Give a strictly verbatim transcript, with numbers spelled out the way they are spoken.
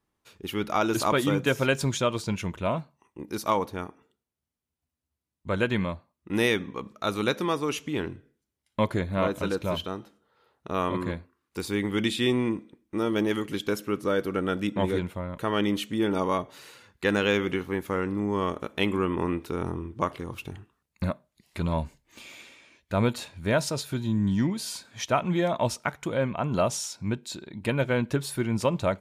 Ich würde alles ist abseits... Ist bei ihm der Verletzungsstatus denn schon klar? Ist out, ja. Bei Latimer? Nee, also Latimer soll spielen. Okay, ja, als der letzte klar. Stand. Ähm, okay. Deswegen würde ich ihn, ne, wenn ihr wirklich desperate seid oder in der Deep Liga, ja. kann man ihn spielen, aber generell würde ich auf jeden Fall nur Ingram und ähm, Barkley aufstellen. Ja, genau. Damit wär's das für die News. Starten wir aus aktuellem Anlass mit generellen Tipps für den Sonntag.